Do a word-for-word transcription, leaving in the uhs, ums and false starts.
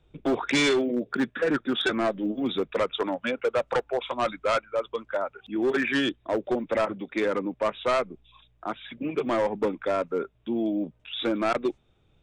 porque o critério que o Senado usa tradicionalmente é da proporcionalidade das bancadas. E hoje, ao contrário do que era no passado, a segunda maior bancada do Senado